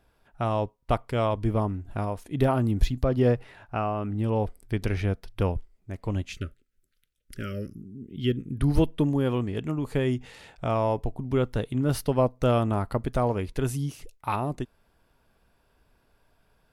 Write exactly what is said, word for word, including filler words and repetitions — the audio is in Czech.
tak by vám v ideálním případě mělo vydržet do nekonečna. Důvod tomu je velmi jednoduchý. Pokud budete investovat na kapitálových trzích a teď